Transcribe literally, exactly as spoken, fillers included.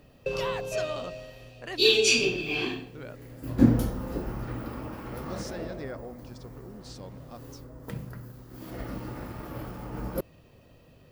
일 차례입니다. Du vet. Jag vill säga det om Kristoffer Olsson att